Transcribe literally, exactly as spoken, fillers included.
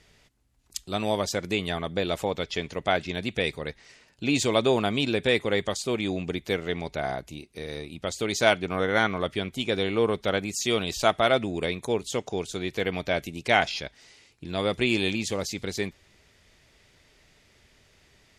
La Nuova Sardegna ha una bella foto a centropagina di pecore. L'isola dona mille pecore ai pastori umbri terremotati. Eh, I pastori sardi onoreranno la più antica delle loro tradizioni, il Saparadura, in corso a corso dei terremotati di Cascia. Il nove aprile l'isola si presenta